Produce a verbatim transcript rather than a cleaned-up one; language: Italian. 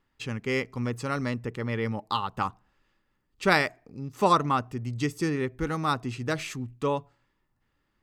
che convenzionalmente chiameremo A T A, cioè un format di gestione dei pneumatici d'asciutto